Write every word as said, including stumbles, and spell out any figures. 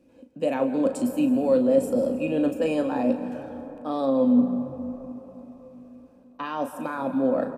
that I want to see more or less of. You know what I'm saying? Like, um, I'll smile more